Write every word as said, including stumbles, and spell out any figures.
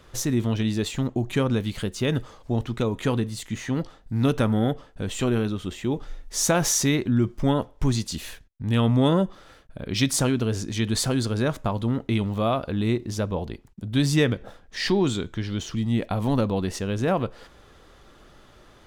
C'est l'évangélisation au cœur de la vie chrétienne, ou en tout cas au cœur des discussions, notamment euh, sur les réseaux sociaux. Ça, c'est le point positif. Néanmoins, euh, j'ai, de sérieux de rés- j'ai de sérieuses réserves, pardon, et on va les aborder. Deuxième chose que je veux souligner avant d'aborder ces réserves,